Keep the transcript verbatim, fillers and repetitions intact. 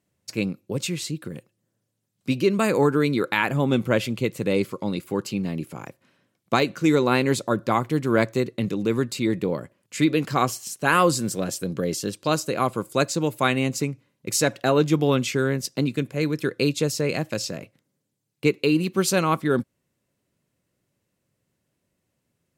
asking, what's your secret? Begin by ordering your at-home impression kit today for only fourteen ninety-five. Byte Clear aligners are doctor-directed and delivered to your door. Treatment costs thousands less than braces, plus they offer flexible financing, accept eligible insurance, and you can pay with your H S A F S A. Get eighty percent off your